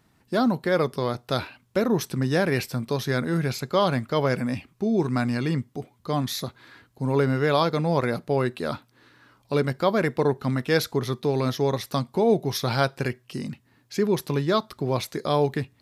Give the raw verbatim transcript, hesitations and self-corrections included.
Jaanu kertoo, että perustimme järjestön tosiaan yhdessä kahden kaverini Puurman ja Limppu kanssa, kun olimme vielä aika nuoria poikia. Olimme kaveriporukkamme keskuudessa tuolloin suorastaan koukussa hätrikkiin. Sivusto oli jatkuvasti auki